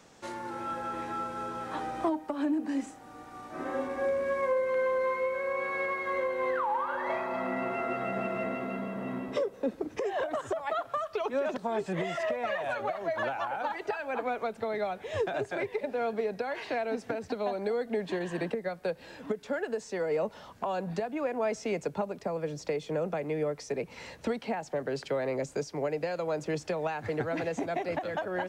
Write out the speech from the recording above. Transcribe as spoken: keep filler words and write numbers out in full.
Oh, Barnabas. You're supposed to be scared. Wait, wait, wait, let me tell you what, what, what's going on. This weekend there will be a Dark Shadows Festival in Newark, New Jersey to kick off the return of the serial on W N Y C. It's a public television station owned by New York City. Three cast members joining us this morning. They're the ones who are still laughing to reminisce and update their careers.